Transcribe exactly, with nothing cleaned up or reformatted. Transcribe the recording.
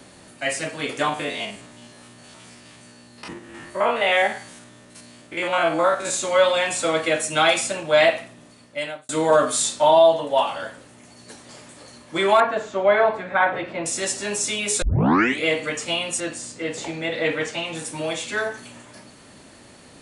I simply dump it in. From there, we want to work the soil in so it gets nice and wet and absorbs all the water. We want the soil to have the consistency so it retains its its humid it retains its moisture.